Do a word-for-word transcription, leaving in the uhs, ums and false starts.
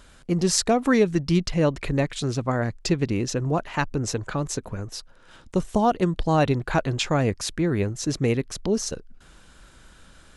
In discovery of the detailed connections of our activities and what happens in consequence, the thought implied in cut-and-try experience is made explicit.